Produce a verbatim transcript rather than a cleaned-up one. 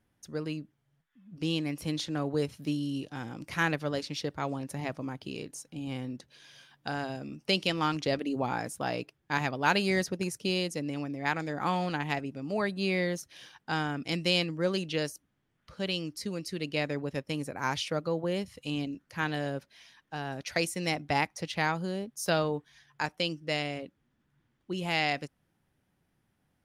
It's really being intentional with the um, kind of relationship I wanted to have with my kids, and um, thinking longevity wise. Like, I have a lot of years with these kids, and then when they're out on their own, I have even more years. Um, and then really just putting two and two together with the things that I struggle with, and kind of uh, tracing that back to childhood. So I think that we have